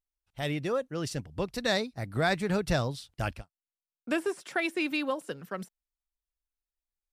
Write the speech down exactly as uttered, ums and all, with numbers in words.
How do you do it? Really simple. Book today at graduate hotels dot com. This is Tracy V. Wilson from